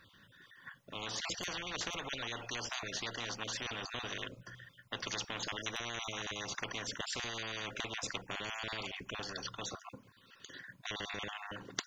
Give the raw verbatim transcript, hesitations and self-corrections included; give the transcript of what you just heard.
Eh, si estás viviendo solo, bueno, ya, ya sabes, ya tienes nociones, ¿no? de, de tus responsabilidades, qué tienes que hacer, qué tienes que pagar y todas esas cosas, ¿no? Eh,